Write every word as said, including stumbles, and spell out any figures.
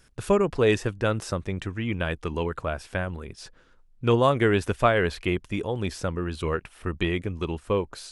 The photoplays have done something to reunite the lower-class families. No longer is the fire escape the only summer resort for big and little folks.